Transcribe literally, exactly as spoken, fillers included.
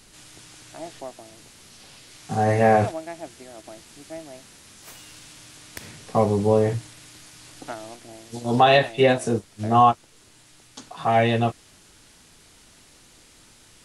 I have four points. I have... Oh, one guy has zero points. He's friendly. Probably. Oh, okay. Well, my F P S is not high enough